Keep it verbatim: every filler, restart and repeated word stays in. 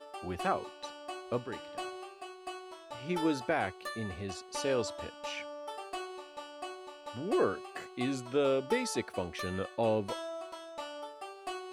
without a breakdown. He was back in his sales pitch. Work is the basic function of